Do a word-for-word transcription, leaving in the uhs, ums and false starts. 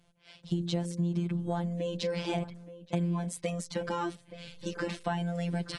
He just needed one major hit, and once things took off, he could finally retire.